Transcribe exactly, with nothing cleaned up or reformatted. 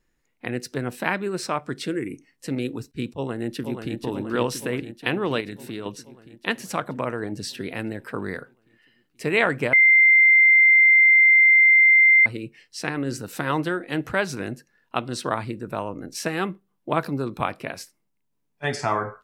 And it's been a fabulous opportunity to meet with people and interview people in real estate and related fields and to talk about our industry and their career. Today, our guest, Sam, is the founder and president of Mizrahi Development. Sam, welcome to the podcast. Thanks, Howard.